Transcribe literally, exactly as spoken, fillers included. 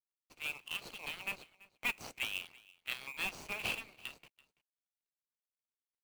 and also known as Wittstein, and this session is